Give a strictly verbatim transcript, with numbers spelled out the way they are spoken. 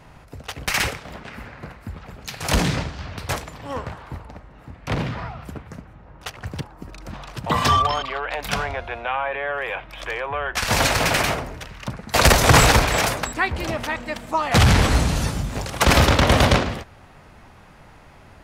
Ultra One, you're entering a denied area. Stay alert. Taking effective fire!